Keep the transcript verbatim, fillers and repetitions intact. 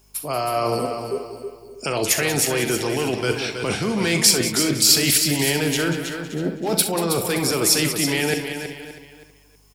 uh, and I'll translate it a little bit, but who makes a good safety manager? What's one of the things that a safety manager